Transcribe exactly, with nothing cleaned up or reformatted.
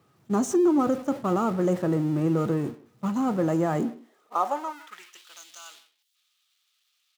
நசுங்க மறுத்த பலா விளைகளின் மேலொரு பலா விளையாய் அவனும் துடித்து கிடந்தாள்.